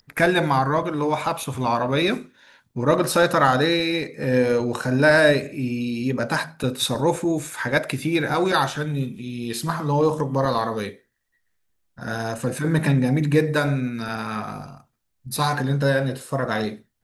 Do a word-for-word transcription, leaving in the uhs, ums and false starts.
اتكلم مع الراجل اللي هو حبسه في العربية، والراجل سيطر عليه آه، وخلاه ي- يبقى تحت تصرفه في حاجات كتير قوي عشان ي- يسمح له ان هو يخرج بره العربية. آه، فالفيلم كان جميل جدا. آه، انصحك ان انت يعني تتفرج عليه.